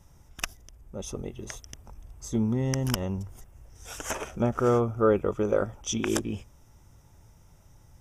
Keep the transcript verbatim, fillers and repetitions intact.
Which, let me just zoom in, and macro right over there, G eighty.